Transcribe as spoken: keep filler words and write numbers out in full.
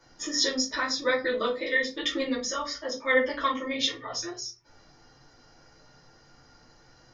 Systems pass record locators between themselves as part of the confirmation process.